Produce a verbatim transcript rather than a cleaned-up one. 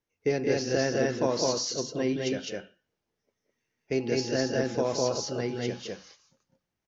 He understands the force of nature. He understands the force of nature.